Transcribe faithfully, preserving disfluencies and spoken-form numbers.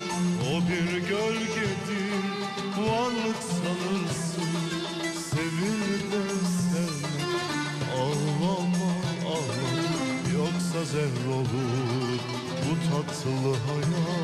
O bir gölgedir, varlık sanırsın. Sevil de sevme, ağlama ağlama, yoksa zehir olur bu tatlı hayat.